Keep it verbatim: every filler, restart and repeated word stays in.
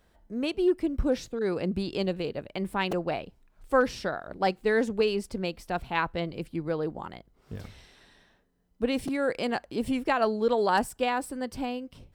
maybe you can push through and be innovative and find a way. For sure. Like, there's ways to make stuff happen if you really want it. Yeah. But if you're in a, if you've got a little less gas in the tank,